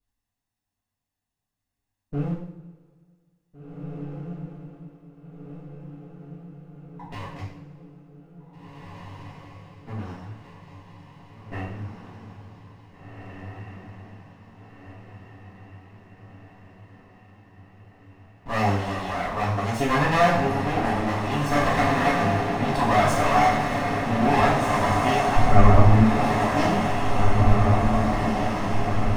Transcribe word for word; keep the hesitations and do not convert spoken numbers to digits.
Makasih banget ya Bu Putri, nanti saya akan lihat ini coba setelah dulu ya, pasti